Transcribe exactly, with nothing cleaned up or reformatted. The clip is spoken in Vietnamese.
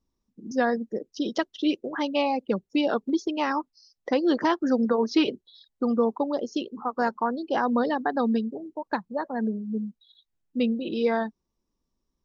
Giờ chị chắc chị cũng hay nghe kiểu fear of missing out, thấy người khác dùng đồ xịn, dùng đồ công nghệ xịn, hoặc là có những cái áo mới là bắt đầu mình cũng có cảm giác là mình mình mình bị ờ,